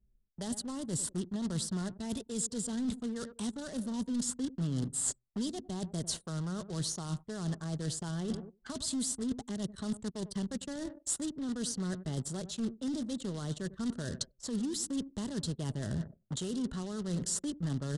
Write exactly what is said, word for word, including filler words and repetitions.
That's why the Sleep Number Smart Bed is designed for your ever-evolving sleep needs. Need a bed that's firmer or softer on either side? Helps you sleep at a comfortable temperature? Sleep Number Smart Beds let you individualize your comfort, so you sleep better together. J D Power ranks Sleep Number